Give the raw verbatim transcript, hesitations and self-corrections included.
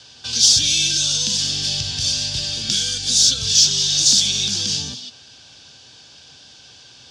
Casino, American Social Casino.